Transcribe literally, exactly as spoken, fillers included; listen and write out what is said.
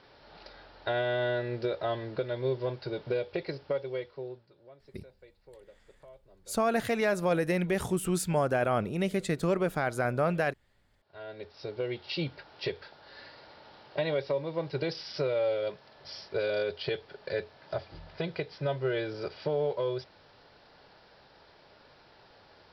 And I'm gonna move on to the, the pick is by the way called one six F eight four. That's the part number. سوال خیلی از والدین به خصوص مادران اینه که چطور به فرزندان در And it's a very cheap chip. Anyway, so I'll move on to this uh, uh, chip. It, I think its number is four oh